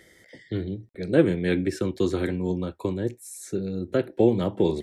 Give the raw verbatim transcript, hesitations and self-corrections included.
Mm-hmm. Ja neviem, jak by som to zhrnul nakoniec, tak pol na pol.